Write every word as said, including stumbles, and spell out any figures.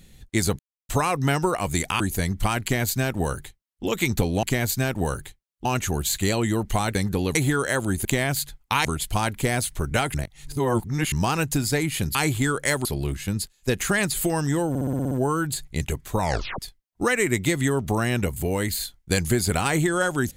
is a proud member of the Everything Podcast Network. Looking to Podcast Network. Launch or scale your podcasting delivery. I Hear Everything Cast, iVerse Podcast Production, or monetizations. I Hear Every Solutions that transform your words into product. Ready to give your brand a voice? Then visit I Hear Everything